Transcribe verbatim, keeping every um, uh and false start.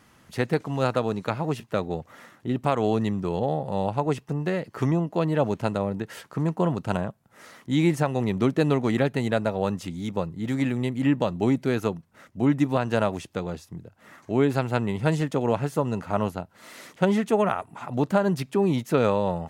재택근무 하다 보니까 하고 싶다고 일팔오오 님도 어, 하고 싶은데 금융권이라 못한다고 하는데 금융권은 못하나요? 이일삼공 님 놀 땐 놀고 일할 땐 일한다가 원칙 이 번 이육일육 님 일 번 모히또에서 몰디브 한잔하고 싶다고 하셨습니다. 오일삼삼 님 현실적으로 할 수 없는 간호사. 현실적으로 못하는 직종이 있어요.